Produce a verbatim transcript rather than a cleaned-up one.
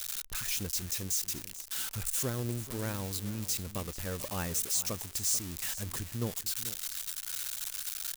passionate intensity, her frowning brows meeting above a pair of eyes that struggled to see and could not.